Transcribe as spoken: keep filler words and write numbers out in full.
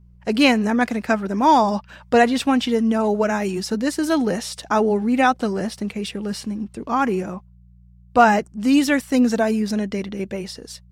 Again, I'm not going to cover them all, but I just want you to know what I use. So this is a list. I will read out the list in case you're listening through audio. But these are things that I use on a day-to-day basis.